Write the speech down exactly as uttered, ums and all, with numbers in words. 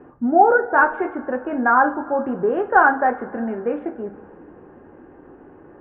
ಮೂರು ಸಾಕ್ಷ್ಯ ಚಿತ್ರಕ್ಕೆ ನಾಲ್ಕು ಕೋಟಿ ಬೇಕಾ ಅಂತ ಚಿತ್ರ ನಿರ್ದೇಶಕಿ